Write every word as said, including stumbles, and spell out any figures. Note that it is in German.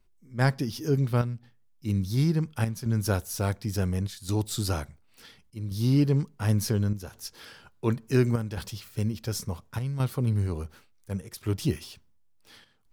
merkte ich irgendwann, in jedem einzelnen Satz sagt dieser Mensch sozusagen. In jedem einzelnen Satz. Und irgendwann dachte ich, wenn ich das noch einmal von ihm höre, dann explodiere ich.